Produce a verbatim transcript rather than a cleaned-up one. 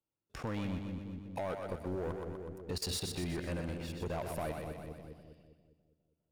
supreme art of war is to subdue your enemies without fighting.